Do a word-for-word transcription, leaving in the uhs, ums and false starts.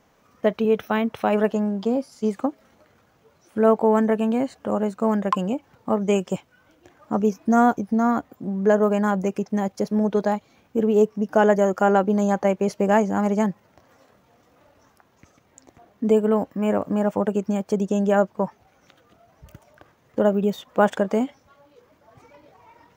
Thirty eight point five रखेंगे seize को, flow को वन रखेंगे, स्टोरेज को वन रखेंगे। और देखिए अब इतना इतना ब्लर हो गया ना, आप देखिए इतना अच्छा स्मूथ होता है, फिर भी एक भी काला जा काला भी नहीं आता है पेज पे गाइस। हाँ मेरे जान देख लो मेरा मेरा फ़ोटो कितने अच्छे दिखेंगे आपको। थोड़ा वीडियो फास्ट करते हैं।